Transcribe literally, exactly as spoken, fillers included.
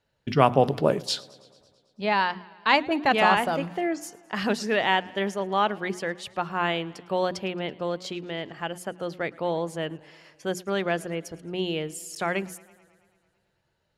You drop all the plates. Yeah, I think that's Yeah, I awesome. think there's I was just gonna add, there's a lot of research behind goal attainment, goal achievement, how to set those right goals, and so this really resonates with me is starting